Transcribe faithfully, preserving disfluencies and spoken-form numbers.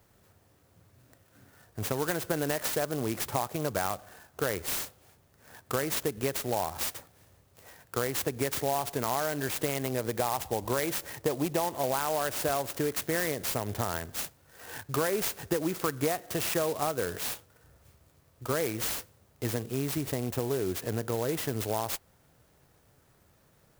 And so we're going to spend the next seven weeks talking about grace. Grace that gets lost. Grace that gets lost in our understanding of the gospel. Grace that we don't allow ourselves to experience sometimes. Grace that we forget to show others. Grace is an easy thing to lose, and the Galatians lost